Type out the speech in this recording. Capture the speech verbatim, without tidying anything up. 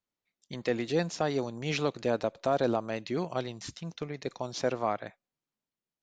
Inteligența e un mijloc de adaptare la mediu al instinctului de conservare.